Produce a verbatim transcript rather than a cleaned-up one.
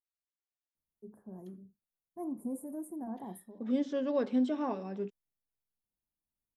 可以。那你平时都去哪儿打球啊？我平时如果天气好的话就。